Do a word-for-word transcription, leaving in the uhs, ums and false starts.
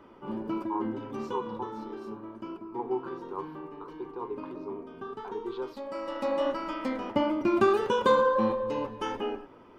En mille huit cent trente-six, Moreau Christophe, inspecteur des prisons, avait déjà su...